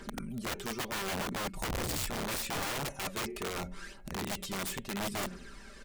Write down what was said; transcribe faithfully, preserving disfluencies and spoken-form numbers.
il y a toujours une proposition nationale avec, euh, et qui ensuite est mise